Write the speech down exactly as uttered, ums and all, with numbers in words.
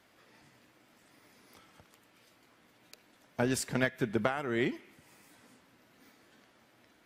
I just connected the battery.